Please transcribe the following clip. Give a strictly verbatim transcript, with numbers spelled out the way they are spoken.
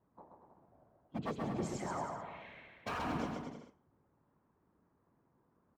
You just have to sell.